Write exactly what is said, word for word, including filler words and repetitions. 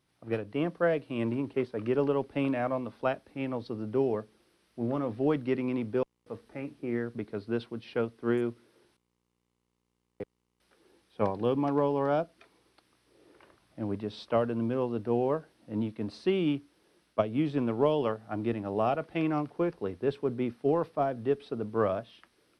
I've got a damp rag handy in case I get a little paint out on the flat panels of the door. We want to avoid getting any buildup of paint here because this would show through. So I'll load my roller up, and we just start in the middle of the door, and you can see by using the roller I'm getting a lot of paint on quickly. This would be four or five dips of the brush.